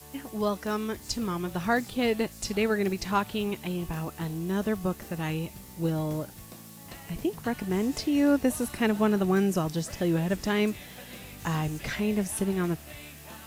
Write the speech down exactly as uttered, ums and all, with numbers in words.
Welcome to Mom of the Hard Kid. Today we're going to be talking about another book that I will, I think, recommend to you. This is kind of one of the ones I'll just tell you ahead of time. I'm kind of sitting on the